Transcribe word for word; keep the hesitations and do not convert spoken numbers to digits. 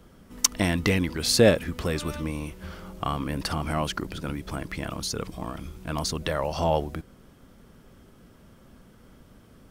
And Danny Grissett, who plays with me um, in Tom Harrell's group, is going to be playing piano instead of Orin. And also Daryl Hall will be